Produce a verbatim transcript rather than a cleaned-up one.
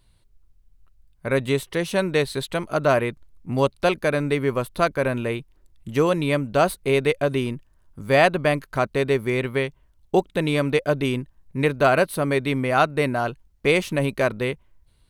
registration ਦੇ system ਅਧਾਰਿਤ ਮੁਅੱਤਲ ਕਰਨ ਦੀ ਵਿਵਸਥਾ ਕਰਨ ਲਈ, ਜੋ ਨਿਯਮ ਦਸ ਏ ਦੇ ਅਧੀਨ ਵੈਧ ਬੈਂਕ ਖਾਤੇ ਦੇ ਵੇਰਵੇ ਉਕਤ ਨਿਯਮ ਦੇ ਅਧੀਨ ਨਿਰਧਾਰਤ ਸਮੇਂ ਦੀ ਮਿਆਦ ਦੇ ਨਾਲ ਪੇਸ਼ ਨਹੀਂ ਕਰਦੇ,